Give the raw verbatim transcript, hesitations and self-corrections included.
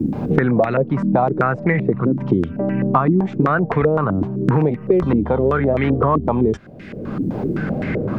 Film बाला की star cast ने शिरकत की। आयुष्मान खुराना, भूमि पेडनेकर और यामी गौतम ने